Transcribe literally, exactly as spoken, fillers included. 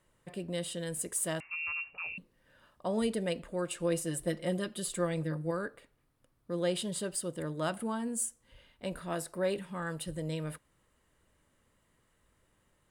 recognition and success, only to make poor choices that end up destroying their work, relationships with their loved ones, and cause great harm to the name of